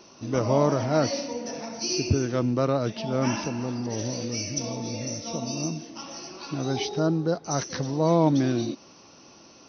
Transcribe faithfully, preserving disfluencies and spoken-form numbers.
بهار هست که پیغمبر اکرم صلی الله علیه و آله و سلم نوشتن به اقوام